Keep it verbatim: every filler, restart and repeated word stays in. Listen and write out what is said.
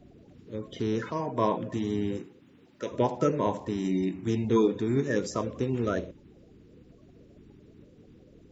Okay, how about the the bottom of the window? Do you have something like